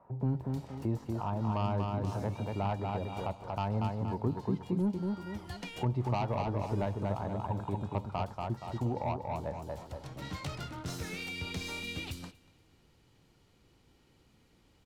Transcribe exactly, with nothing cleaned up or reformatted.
ist einmal die Interessenslage der Parteien zu berücksichtigen und die Frage, ob sich vielleicht bei einem konkreten Vertrag zuordnen lässt.